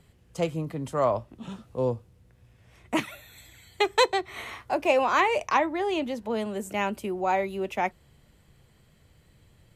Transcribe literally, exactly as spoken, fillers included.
taking control. Oh. Okay, well, I, I really am just boiling this down to why are you attracted